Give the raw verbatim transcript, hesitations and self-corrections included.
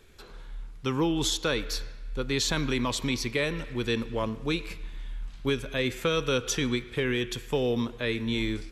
The rules state that the Assembly must meet again within one week, with a further two-week period to form a new